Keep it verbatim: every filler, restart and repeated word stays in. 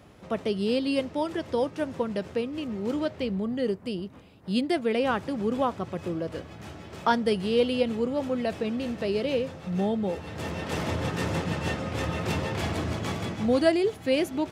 பட்ட ஏலியன் போன்ற தோற்றம் கொண்ட பெண்ணின் உருவத்தை முன்னிறுத்தி இந்த விளையாட்டு உருவாக்கப்பட்டுள்ளது. அந்த ஏலியன் உருவமுள்ள பெண்ணின் பெயரே மோமோ. முதலில் ஃபேஸ்புக்